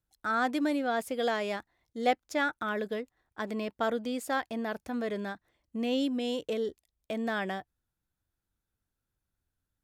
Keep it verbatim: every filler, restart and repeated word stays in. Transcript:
ആദിമനിവാസികളായ ലെപ്ച ആളുകൾ അതിനെ പറുദീസ എന്നർത്ഥം വരുന്ന നെയ് മേയ് എൽ എന്നാണ്